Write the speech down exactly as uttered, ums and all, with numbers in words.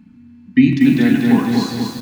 Beat the dead horse.